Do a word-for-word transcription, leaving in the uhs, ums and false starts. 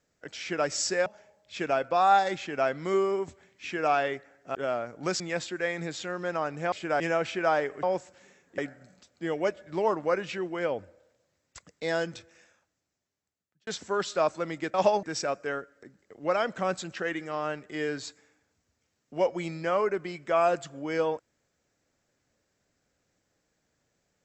Should I sell? Should I buy? Should I move? Should I uh, listen yesterday in his sermon on health? Should I, you know, should I health? I, you know, what, Lord, what is your will? And just first off, let me get all this out there. What I'm concentrating on is what we know to be God's will